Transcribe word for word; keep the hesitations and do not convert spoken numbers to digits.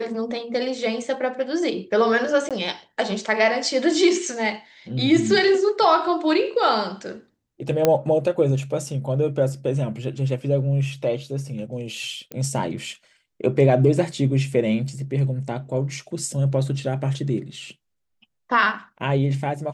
eles não têm inteligência para produzir. Pelo menos assim, é, a gente tá garantido disso, né? Isso Uhum. eles não tocam por enquanto. E também uma, uma outra coisa, tipo assim, quando eu peço, por exemplo, já, já fiz alguns testes assim, alguns ensaios. Eu pegar dois artigos diferentes e perguntar qual discussão eu posso tirar a partir deles. Tá. Aí eles fazem uma